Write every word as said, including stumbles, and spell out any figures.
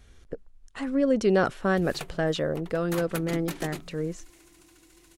I really do not find much pleasure in going over manufactories.